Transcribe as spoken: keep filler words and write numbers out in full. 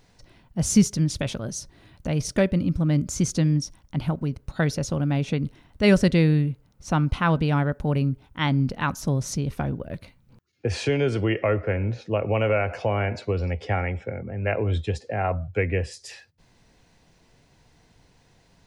a systems specialist. They scope and implement systems and help with process automation. They also do some Power B I reporting and outsource C F O work. As soon as we opened, like one of our clients was an accounting firm, and that was just our biggest